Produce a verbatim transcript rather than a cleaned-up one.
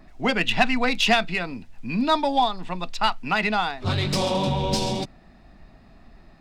Wibbage heavyweight champion, number one from the top ninety-nine. Honey, go.